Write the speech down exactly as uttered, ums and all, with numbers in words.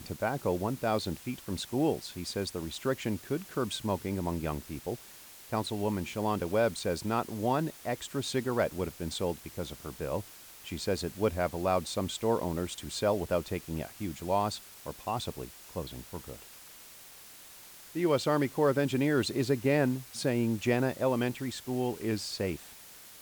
tobacco one thousand feet from schools. He says the restriction could curb smoking among young people. Councilwoman Shalonda Webb says not one extra cigarette would have been sold because of her bill. She says it would have allowed some store owners to sell without taking a huge loss or possibly closing for good. The U S Army Corps of Engineers is again saying Jana Elementary School is safe.